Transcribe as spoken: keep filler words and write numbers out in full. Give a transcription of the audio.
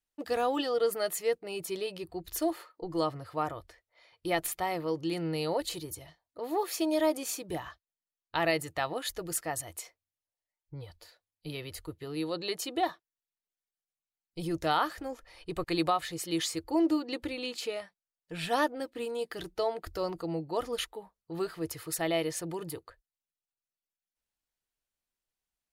караулил разноцветные телеги купцов у главных ворот и отстаивал длинные очереди вовсе не ради себя, а ради того, чтобы сказать: «Нет, я ведь купил его для тебя». Юта ахнул и, поколебавшись лишь секунду для приличия, жадно приник ртом к тонкому горлышку, выхватив у Соляриса бурдюк.